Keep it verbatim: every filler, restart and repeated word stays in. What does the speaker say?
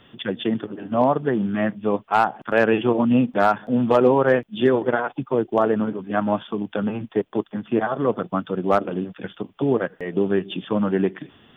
cioè il centro del nord in mezzo a tre regioni, dà un valore geografico il quale noi dobbiamo assolutamente potenziarlo per quanto riguarda le infrastrutture, dove ci sono delle